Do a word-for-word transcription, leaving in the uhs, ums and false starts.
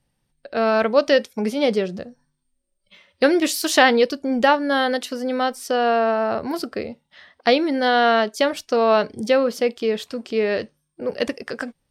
э, работает в магазине одежды. И он мне пишет: слушай, Аня, я тут недавно начал заниматься музыкой, а именно тем, что делаю всякие штуки. Ну, это как